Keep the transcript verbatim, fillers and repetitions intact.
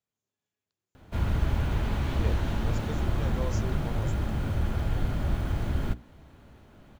Расскажи мне о голосовых помощниках.